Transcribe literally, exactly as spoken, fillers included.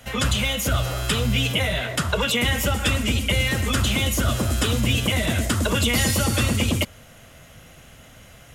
Put your hands up in the air. Put your hands up in the air. Put your hands up in the air. Put your hands up in the air.